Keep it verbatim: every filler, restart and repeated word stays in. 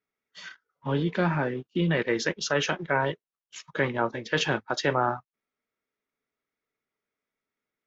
我依家喺堅尼地城西翔街，附近有停車場泊車嗎